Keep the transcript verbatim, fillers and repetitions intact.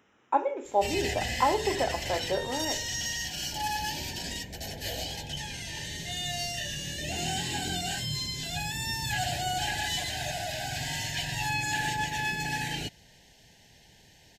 I mean, for me, is that I also get offended, right?